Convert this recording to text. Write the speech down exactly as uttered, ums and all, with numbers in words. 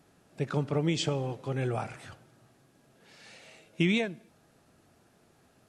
de compromiso con el barrio. Y bien,